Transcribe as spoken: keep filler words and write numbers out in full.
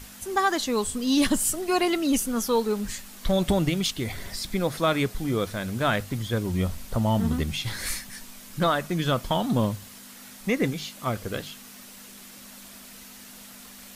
Daha da şey olsun, iyi yazsın, görelim iyisi nasıl oluyormuş. Tonton demiş ki spin-off'lar yapılıyor efendim, gayet de güzel oluyor. Tamam mı Hı-hı. demiş. Gayet de güzel, tamam mı? Ne demiş arkadaş?